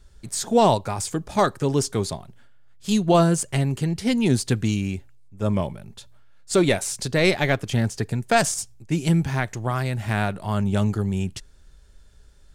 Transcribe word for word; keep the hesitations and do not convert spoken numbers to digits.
Squall, Gosford Park, the list goes on. He was and continues to be the moment. So yes, today I got the chance to confess the impact Ryan had on younger me.